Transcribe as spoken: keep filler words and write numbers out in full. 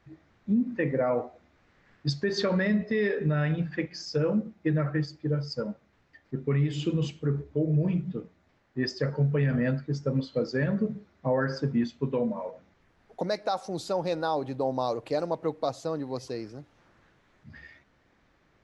integral, especialmente na infecção e na respiração. E por isso nos preocupou muito este acompanhamento que estamos fazendo ao arcebispo Dom Mauro. Como é que está a função renal de Dom Mauro, que era uma preocupação de vocês, né?